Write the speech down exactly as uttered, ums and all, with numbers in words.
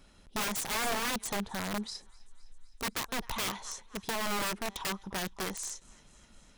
Yes, I lied sometimes, but that will pass if you will never talk about this.